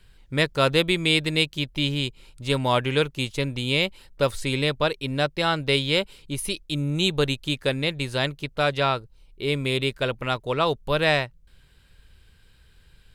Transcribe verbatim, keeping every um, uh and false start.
में कदें बी मेद नेईं कीती ही जे माड्यूलर किचन दियें तफसीलें पर इन्ना ध्यान देइयै इस्सी इन्नी बरीकी कन्नै डिजाइन कीता जाग। एह् मेरी कल्पना कोला उप्पर ऐ!